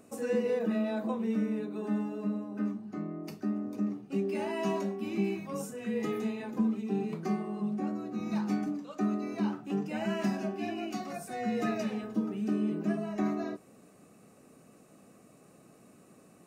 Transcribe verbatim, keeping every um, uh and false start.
Você venha comigo e quero que você venha comigo todo dia, todo dia. E quero que você venha comigo.